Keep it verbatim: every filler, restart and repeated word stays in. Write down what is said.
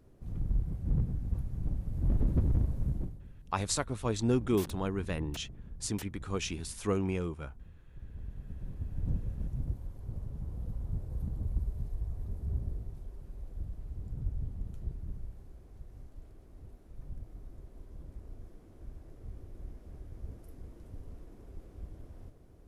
I have sacrificed no girl to my revenge, simply because she has thrown me over.